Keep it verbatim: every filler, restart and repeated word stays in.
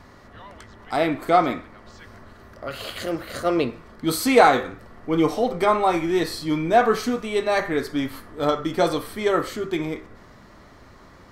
I am coming. I'm coming. You see, Ivan, when you hold a gun like this, you never shoot the inaccurates be uh, because of fear of shooting